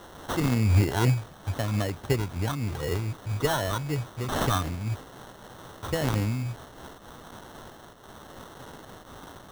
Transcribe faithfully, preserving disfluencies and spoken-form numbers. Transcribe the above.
Easier, if I might put it young way, God the Son, Seven,